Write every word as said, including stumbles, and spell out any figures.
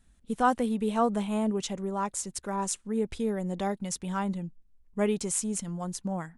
He thought that he beheld the hand which had relaxed its grasp reappear in the darkness behind him, ready to seize him once more.